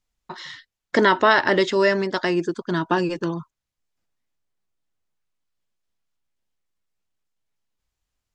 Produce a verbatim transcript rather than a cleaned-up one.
Kenapa ada cowok yang minta kayak gitu tuh kenapa gitu loh.